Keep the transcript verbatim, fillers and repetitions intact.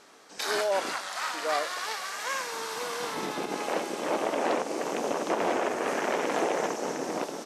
О, да.